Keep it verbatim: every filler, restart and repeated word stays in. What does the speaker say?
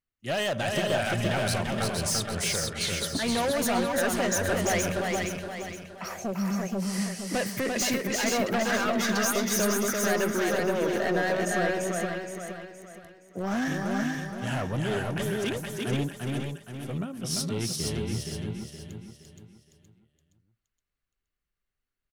Yeah, yeah, that, I think yeah, that, I mean, that was on purpose, for sure, sure. I know it was on purpose, but like, like, like, oh my. But, but she, I don't know how, she just looked so incredibly old, and I was like, what? Yeah, I wonder, I think, I mean, I mean, if I'm not mistaken,